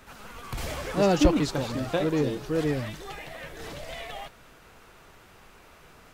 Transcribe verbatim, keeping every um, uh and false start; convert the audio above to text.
Oh, Jockey's got me. Brilliant, brilliant.